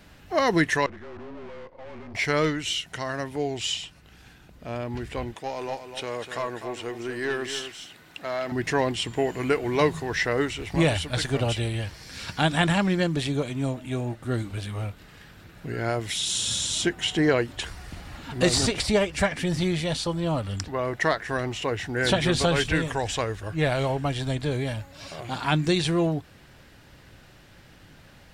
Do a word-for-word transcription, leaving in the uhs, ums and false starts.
Uh, we try to go to all uh, island shows, carnivals. Um, we've done quite a lot of uh, carnivals over the years. And um, we try and support the little local shows as well. Yeah, as that's a good ones. idea, yeah. And and how many members you got in your, your group, as it were? We have sixty-eight. There's sixty-eight tractor enthusiasts on the island? Well, tractor and stationary engine, but station, they do yeah. cross over. Yeah, I imagine they do, yeah. Uh, and these are all